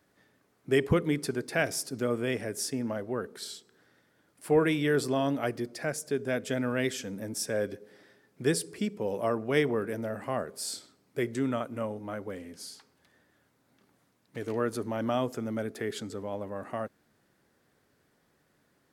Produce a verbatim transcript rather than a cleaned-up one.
They put me to the test, though they had seen my works. Forty years long I detested that generation and said, this people are wayward in their hearts. They do not know my ways. May the words of my mouth and the meditations of all of our hearts